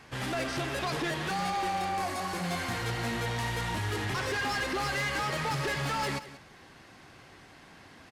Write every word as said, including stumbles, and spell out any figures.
Make some fucking noise! I said I got it, no fucking noise!